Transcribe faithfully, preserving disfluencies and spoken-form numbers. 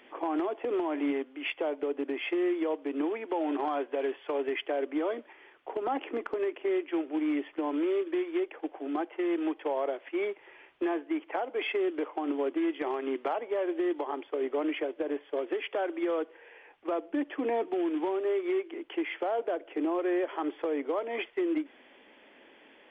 امکانات مالی بیشتر داده بشه یا به نوعی با اونها از در سازش در بیایم، کمک میکنه که جمهوری اسلامی به یک حکومت متعارفی نزدیکتر بشه، به خانواده جهانی برگرده، با همسایگانش از در سازش در بیاد و بتونه به عنوان یک کشور در کنار همسایگانش زندگی